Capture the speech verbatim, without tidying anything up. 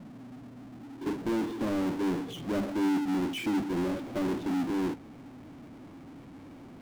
The first are that referees may choose the less partisan group.